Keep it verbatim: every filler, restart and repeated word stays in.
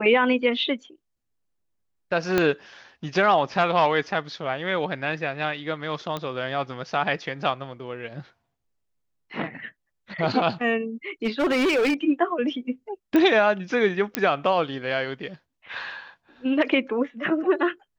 围绕那件事情。但是你真让我猜的话，我也猜不出来，因为我很难想象一个没有双手的人要怎么杀害全场那么多人。嗯，你说的也有一定道理。对啊，你这个你就不讲道理了呀，有点。那可以毒死他们啊。